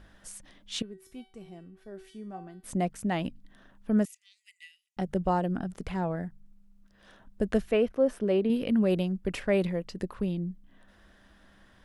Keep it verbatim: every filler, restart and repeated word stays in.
She would speak to him for a few moments next night from a small window at the bottom of the tower. But the faithless lady-in-waiting betrayed her to the queen.